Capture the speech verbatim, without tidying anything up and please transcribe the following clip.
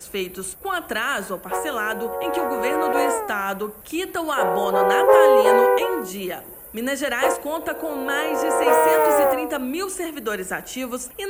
feitos com atraso ou parcelado, em que o governo do estado quita o abono natalino em dia. Minas Gerais conta com mais de seiscentos e trinta mil servidores ativos e